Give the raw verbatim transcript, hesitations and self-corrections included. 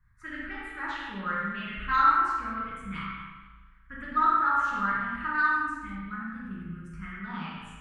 So the prince rushed forward and made a powerful stroke at its neck, but the bow fell short and cut off instead one of the giggloo's ten legs.